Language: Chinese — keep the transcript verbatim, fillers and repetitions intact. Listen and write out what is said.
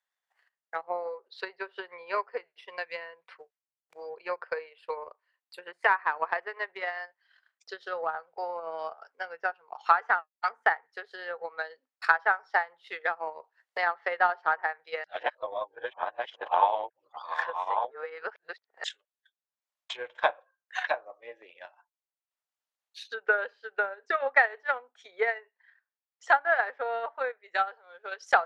然后所以就是你又可以去那边徒步，又可以说就是下海。我还在那边就是玩过那个叫什么滑翔伞，就是我们爬上山去，然后那样飞到沙滩边。我们的沙滩是好好，有一个就是看看 amazing 啊。是的，是的，就我感觉这种体验相对来说会比较怎么说小